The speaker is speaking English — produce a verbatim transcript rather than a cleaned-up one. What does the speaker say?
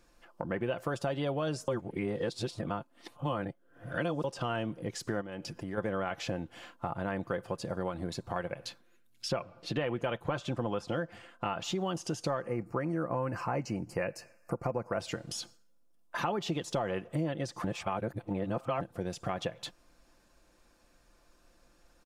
Or maybe that first idea was, it's just not funny. We're in a real-time experiment, the year of interaction, uh, and I'm grateful to everyone who is a part of it. So today we've got a question from a listener. Uh, she wants to start a bring your own hygiene kit for public restrooms. How would she get started? And is Cornish enough for this project?